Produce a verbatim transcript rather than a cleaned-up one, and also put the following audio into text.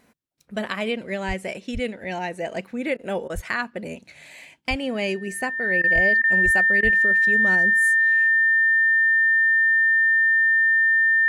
but I didn't realize it. He didn't realize it. Like, we didn't know what was happening. Anyway, we separated, and we separated for a few months.